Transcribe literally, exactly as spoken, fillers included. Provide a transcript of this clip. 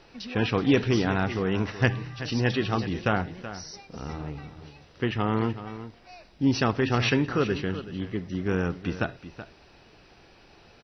选手叶佩妍来说，应该今天这场比赛，呃，非常印象非常深刻的选手一个一个比赛。